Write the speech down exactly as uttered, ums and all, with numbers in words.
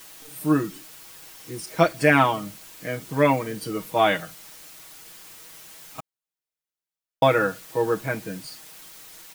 fruit is cut down and thrown into the fire. Water for repentance.